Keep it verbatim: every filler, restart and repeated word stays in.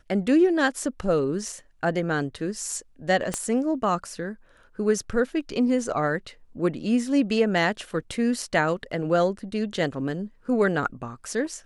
And do you not suppose, Adeimantus, that a single boxer who is perfect in his art would easily be a match for two stout and well-to-do gentlemen who were not boxers?